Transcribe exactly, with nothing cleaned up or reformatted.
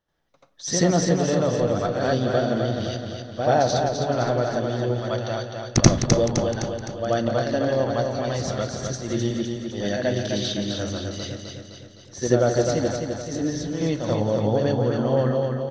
Sena se bolela gore baahi ba America ba sokola ha ba tlamehile ho pata bafuwa bona hobane ba tlameha hore ba tsamaye sebaka se setelele ho ya ka lekeisheneng la Zambia. Sebaka sena se ne se etsa hore ho be bonolo